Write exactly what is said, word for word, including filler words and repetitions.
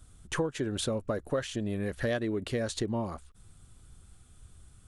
tortured himself by questioning if Hattie would cast him off.